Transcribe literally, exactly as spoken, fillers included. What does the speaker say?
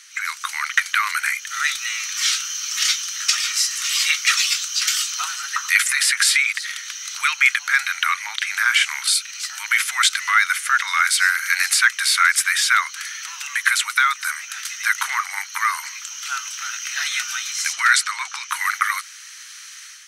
Drillcorn can dominate. If they succeed, we'll be dependent on multinationals. We'll be forced to buy the fertilizer and insecticides they sell, because without them, their corn won't grow. Whereas the local corn grows...